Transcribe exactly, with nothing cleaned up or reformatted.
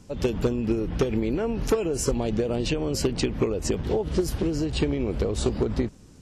Poate când terminăm, fără să mai deranjăm, însă circulație. optsprezece minute au socotit.